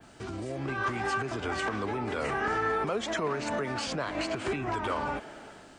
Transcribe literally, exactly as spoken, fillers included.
Warmly greets visitors from the window. Most tourists bring snacks to feed the dog.